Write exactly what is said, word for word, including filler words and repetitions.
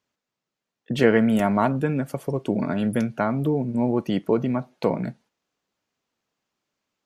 Jeremiah Madden fa fortuna inventando un nuovo tipo di mattone.